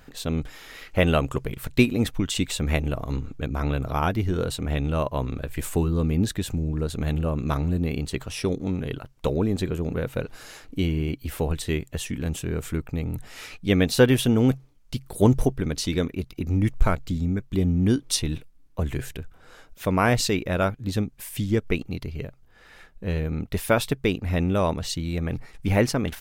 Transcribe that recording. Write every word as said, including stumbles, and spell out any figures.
som handler om global fordelingspolitik, som handler om manglende rettigheder, som handler om, at vi fodrer menneskesmugler, som handler om manglende integration, eller dårlig integration i hvert fald, i, i forhold til asylansøgere og flygtninge. Jamen, så er det jo sådan nogle af de grundproblematikker, et, et nyt paradigme bliver nødt til at løfte. For mig at se, er der ligesom fire ben i det her. Det første ben handler om at sige, at vi har alle sammen